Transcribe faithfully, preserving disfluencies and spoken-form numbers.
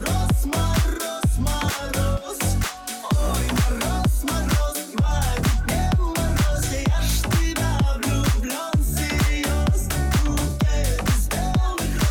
Мороз, мороз, мороз. Ой, мороз, мороз, бывает мне мороз. Я ж в тебя влюблен всерьез.